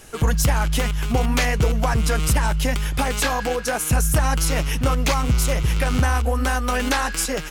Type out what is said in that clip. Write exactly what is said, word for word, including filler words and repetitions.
얼굴은 착해 몸매도 완전 착해 파헤쳐보자 사사체 넌 광채가 나고 난 널 낳지